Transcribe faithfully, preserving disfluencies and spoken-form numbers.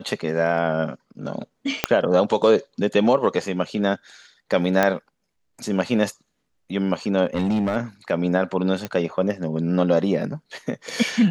noche que da, no, claro, da un poco de, de temor porque se imagina caminar, se imagina, yo me imagino en Lima, caminar por uno de esos callejones, no, no lo haría, ¿no?